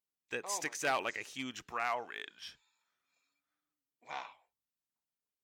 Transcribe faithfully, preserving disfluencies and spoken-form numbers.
that oh sticks out like a huge brow ridge. Wow.